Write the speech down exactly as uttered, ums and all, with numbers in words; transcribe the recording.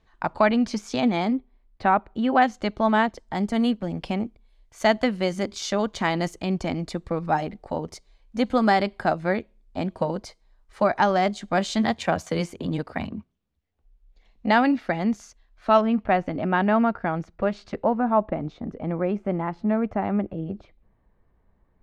According to C N N, top U S diplomat Antony Blinken said the visit showed China's intent to provide, quote, diplomatic cover, end quote, for alleged Russian atrocities in Ukraine. Now in France, following President Emmanuel Macron's push to overhaul pensions and raise the national retirement age,